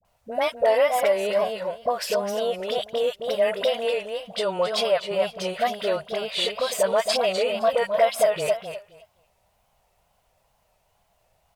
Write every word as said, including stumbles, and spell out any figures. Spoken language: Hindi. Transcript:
मैं तरस रही हूँ उस उम्मीद की एक किरण के लिए जो मुझे अपने जीवन के उद्देश्य को समझने में मदद कर सके।